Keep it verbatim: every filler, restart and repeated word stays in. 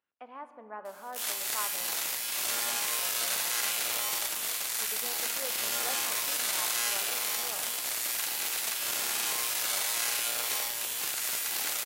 It has been rather hard for your father. He began to hear some dreadful shooting matches to our little door.